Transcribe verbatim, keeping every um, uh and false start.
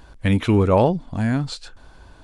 Any clue at all? I asked.